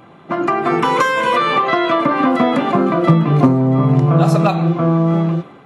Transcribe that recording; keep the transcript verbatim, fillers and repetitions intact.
Đó, sắp lập.